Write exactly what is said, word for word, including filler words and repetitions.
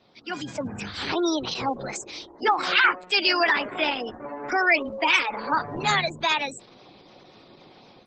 You'll be so tiny and helpless. You'll have to do what I say. Pretty bad, huh? Not as bad as...